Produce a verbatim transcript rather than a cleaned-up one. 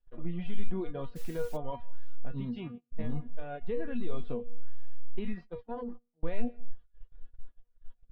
we usually do in our secular form of uh, teaching, mm. and uh, generally also, it is the form where